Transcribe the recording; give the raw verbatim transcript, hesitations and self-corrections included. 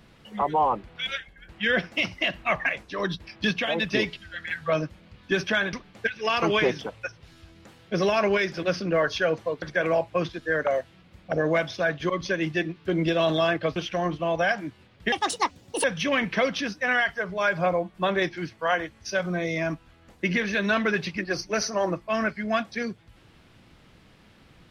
I'm on. You're in. All right, George. Just trying Thank to take you. care of you, brother. Just trying to. There's a lot of ways. There's a lot of ways to listen to our show, folks. We've got it all posted there at our at our website. George said he didn't couldn't get online because of storms and all that. And here, have joined Coach's Interactive Live Huddle Monday through Friday at seven a.m. He gives you a number that you can just listen on the phone if you want to.